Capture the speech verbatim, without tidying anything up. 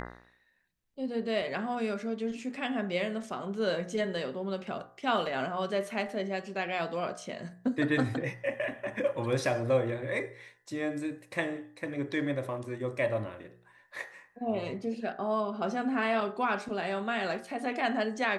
对对对，然后有时候就是去看看别人的房子建的有多么的漂漂亮，然后再猜测一下这大概要多少钱。对对对对，我们想的都一样。哎，今天这看看那个对面的房子又盖到哪里了？对，就是哦，好像他要挂出来要卖了，猜猜看它的价